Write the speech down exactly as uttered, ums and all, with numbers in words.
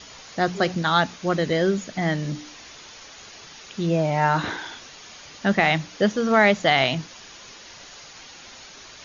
that's like not what it is. And yeah. Okay, this is where I say